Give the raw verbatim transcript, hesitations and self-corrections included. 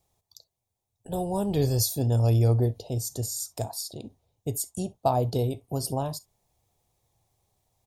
No wonder this vanilla yogurt tastes disgusting. Its eat-by date was last